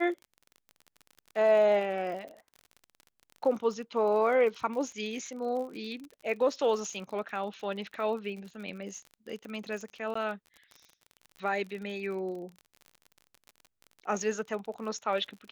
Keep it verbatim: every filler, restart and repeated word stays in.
é, compositor famosíssimo, e é gostoso, assim, colocar o fone e ficar ouvindo também, mas daí também traz aquela vibe meio, às vezes até um pouco nostálgica, porque